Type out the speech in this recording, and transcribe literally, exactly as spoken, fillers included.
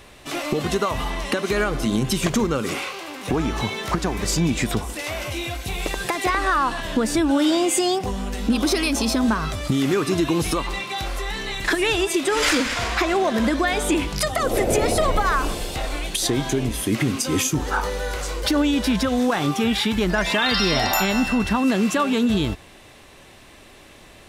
我不知道该不该让锦莹继续住那里，我以后会照我的心意去做。大家好，我是吴英欣。你不是练习生吧？你没有经纪公司啊？合约一起终止，还有我们的关系就到此结束吧。谁准你随便结束的？周一至周五晚间十点到十二点 ，M 二超能胶原饮。